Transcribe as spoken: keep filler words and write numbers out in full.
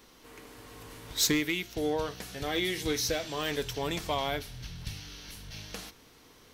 C V four, and I usually set mine to twenty-five.